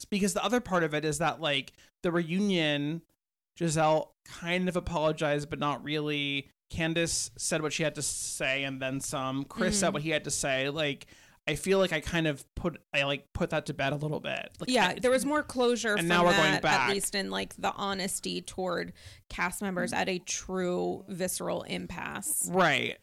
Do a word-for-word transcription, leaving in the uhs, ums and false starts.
because the other part of it is that, like, the reunion, Giselle kind of apologized, but not really. Candace said what she had to say and then some. Chris mm. said what he had to say. Like, I feel like I kind of put I like put that to bed a little bit. Like, yeah, I, there was more closure. And from now we're that, going back, at least in like the honesty toward cast members at a true visceral impasse. Right.